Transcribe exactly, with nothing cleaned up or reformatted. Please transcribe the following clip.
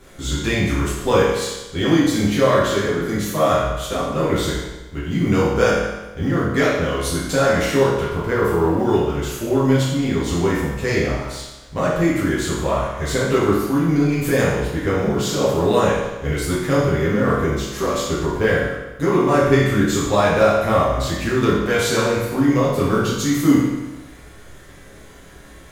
This is a dangerous place. The elites in charge say everything's fine. Stop noticing. But you know better. And your gut knows that time is short to prepare for a world that is four missed meals away from chaos. My Patriot Supply has helped over three million families become more self-reliant and is the company Americans trust to prepare. Go to my patriot supply dot com and secure their best-selling three-month emergency food.